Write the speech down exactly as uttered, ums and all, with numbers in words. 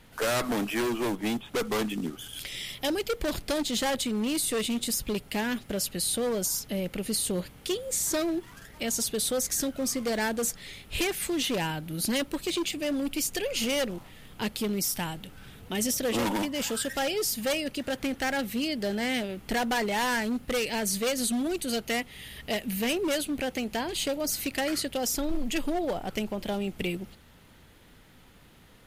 Bom dia aos ouvintes da Band News. É muito importante já de início a gente explicar para as pessoas, é, professor, quem são essas pessoas que são consideradas refugiados, né? Porque a gente vê muito estrangeiro aqui no estado, mas estrangeiro uhum. que deixou seu país, veio aqui para tentar a vida, né? Trabalhar, empre... às vezes muitos até é, vêm mesmo para tentar, chegam a ficar em situação de rua até encontrar um emprego.